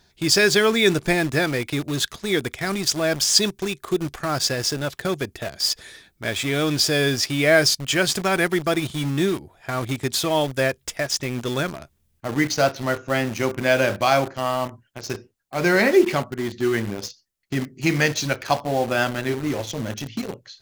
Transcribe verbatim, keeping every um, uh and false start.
He says early in the pandemic, it was clear the county's labs simply couldn't process enough COVID tests. Mascione says he asked just about everybody he knew how he could solve that testing dilemma. I reached out to my friend Joe Panetta at Biocom. I said, are there any companies doing this? He, he mentioned a couple of them, and he also mentioned Helix.